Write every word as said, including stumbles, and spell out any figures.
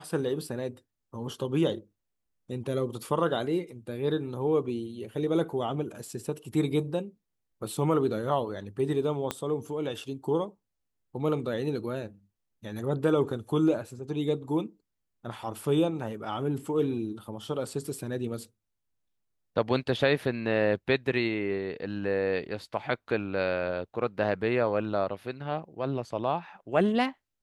احسن لعيب السنه دي. هو مش طبيعي. انت لو بتتفرج عليه، انت غير ان هو بيخلي بالك، هو عامل اسيستات كتير جدا، بس هما اللي بيضيعوا. يعني بيدري ده موصلهم فوق ال عشرين كوره، هما اللي مضيعين الاجوان. يعني الواد ده لو كان كل اسيستاته دي جت جون، انا حرفيا هيبقى عامل فوق ال خمستاشر اسيست السنه دي مثلا. طب وانت شايف ان بيدري اللي يستحق ال- الكرة الذهبية، ولا رافينها، ولا صلاح، ولا